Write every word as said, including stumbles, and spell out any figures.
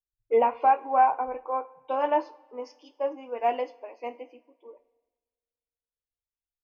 La fatwa abarcó todas las mezquitas liberales presentes y futuras.